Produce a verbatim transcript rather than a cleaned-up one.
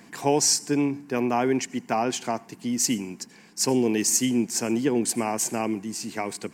Kosten der neuen Spitalstrategie sind, sondern es sind Sanierungsmaßnahmen, die sich aus der